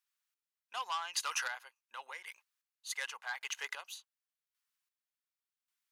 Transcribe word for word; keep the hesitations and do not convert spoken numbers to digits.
No lines, no traffic, no waiting. Schedule package pickups.